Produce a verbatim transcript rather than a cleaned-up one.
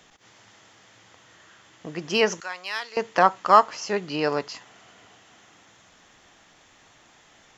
Где сгоняли, так как все делать?